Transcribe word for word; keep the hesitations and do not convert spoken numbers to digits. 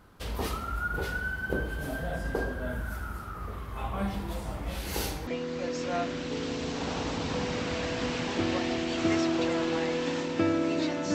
Because uh, what he needs this material.